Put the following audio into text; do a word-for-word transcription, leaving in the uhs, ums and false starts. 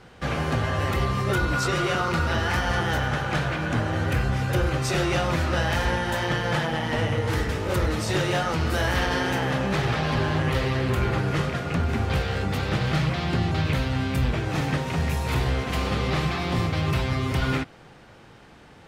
Until you're mine, until you're mine, until you're mine.